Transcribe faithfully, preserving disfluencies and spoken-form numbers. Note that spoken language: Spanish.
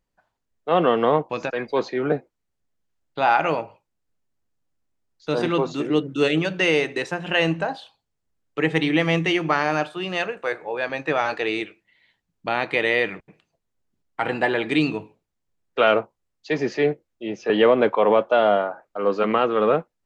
No, no, no, Otra, está imposible, claro. está Entonces los, du- imposible. los dueños de, de esas rentas, preferiblemente ellos van a ganar su dinero y pues obviamente van a querer, van a querer arrendarle al gringo. Claro, sí, sí, sí. Y se llevan de corbata a los demás, ¿verdad?